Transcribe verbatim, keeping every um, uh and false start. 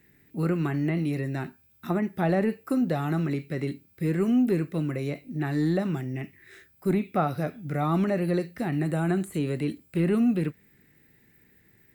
ஒரு மன்னன் இருந்தான். அவன் பலருக்கும் தானம் அளிப்பதில் பெரும் விருப்பமுடைய நல்ல மன்னன். குறிப்பாக பிராமணர்களுக்கு அன்னதானம் செய்வதில் பெரும் விருப்பம்